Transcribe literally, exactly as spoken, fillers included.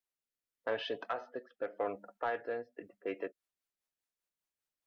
Ancient Aztecs performed fire dance dedicated to the god.